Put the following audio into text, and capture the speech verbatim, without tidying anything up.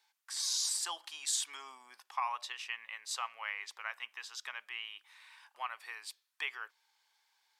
silky smooth politician in some ways, but I think this is going to be one of his bigger